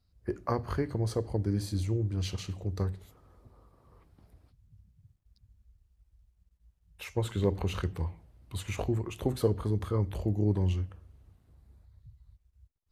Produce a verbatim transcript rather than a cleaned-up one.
Et après, commencer à prendre des décisions ou bien chercher le contact. Je pense que je n'approcherai pas. Parce que je trouve, je trouve que ça représenterait un trop gros danger.